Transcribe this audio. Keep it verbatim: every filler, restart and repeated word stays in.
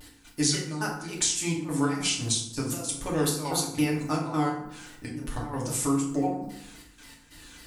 Is it not the exchange of rashness to thus put ourselves again unarmed in the power of the firstborn?